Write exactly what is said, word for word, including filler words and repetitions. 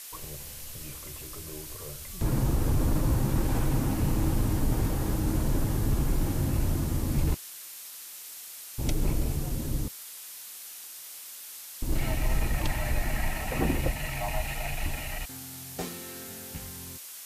Дискотека до утра.